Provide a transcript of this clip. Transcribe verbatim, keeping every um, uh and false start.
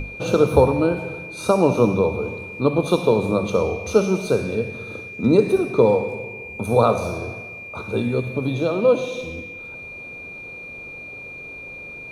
Reformy samorządowej. No bo co to oznaczało? Przerzucenie nie tylko władzy, ale i odpowiedzialności